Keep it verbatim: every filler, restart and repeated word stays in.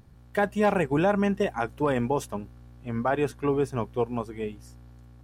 Katia regularmente actúa en Boston, en varios clubes nocturnos gais.